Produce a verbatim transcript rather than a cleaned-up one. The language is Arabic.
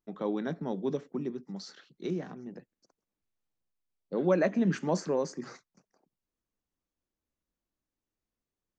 مكونات موجودة في كل بيت مصري. ايه يا عم ده؟ هو الاكل مش مصر اصلا.